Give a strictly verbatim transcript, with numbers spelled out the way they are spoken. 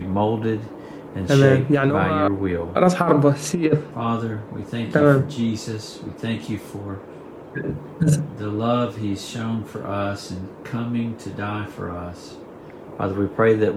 molded and shaped يعني by your will. راس حربة سير. Father, we thank you for Jesus. We thank you for the love he's shown for us and coming to die for us. Father, we pray that